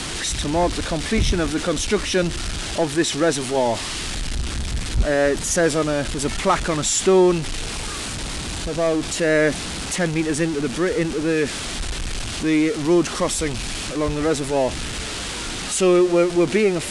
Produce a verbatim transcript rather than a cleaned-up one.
towards the completion of the construction of this reservoir. Uh, it says on a there's a plaque on a stone about uh, ten meters into the into the the road crossing along the reservoir. So we're, we're being